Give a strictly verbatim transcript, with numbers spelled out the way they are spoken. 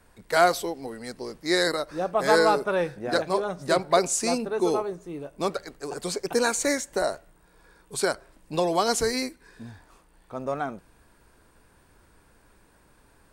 caso, movimiento de tierra. Ya pasaron eh, las tres. Ya, ya, no, van, ya van cinco. Las tres son las vencidas. No, entonces, esta es la sexta. O sea, nos lo van a seguir condonando.